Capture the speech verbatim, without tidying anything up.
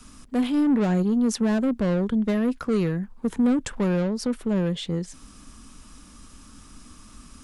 The handwriting is rather bold and very clear, with no twirls or flourishes.